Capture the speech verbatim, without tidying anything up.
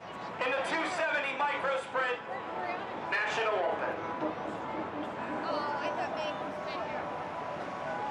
in the two seventy micro sprint national open.